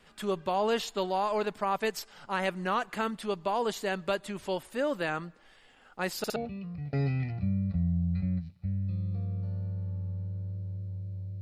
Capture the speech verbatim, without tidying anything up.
to abolish the law or the prophets. I have not come to abolish them, but to fulfill them. I saw...